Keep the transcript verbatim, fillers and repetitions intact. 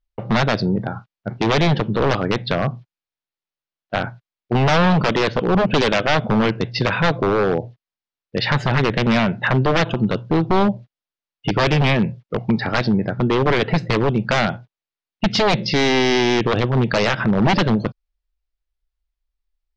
조금 낮아집니다. 비거리는 좀 더 올라가겠죠. 자, 공 나온 거리에서 오른쪽에다가 공을 배치를 하고 샷을 하게 되면 탄도가 좀 더 뜨고 비거리는 조금 작아집니다. 근데 이거를 테스트 해보니까 피칭 웨지로 해보니까 약 한 오 미터 정도